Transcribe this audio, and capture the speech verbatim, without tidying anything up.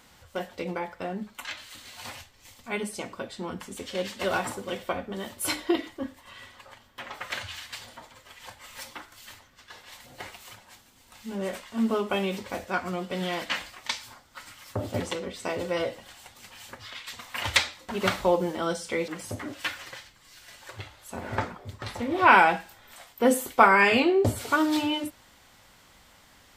collecting back then. I had a stamp collection once as a kid. It lasted like five minutes. Another envelope. I need to cut that one open yet. There's the other side of it. Need to fold and illustrate this. So, so yeah, the spines on these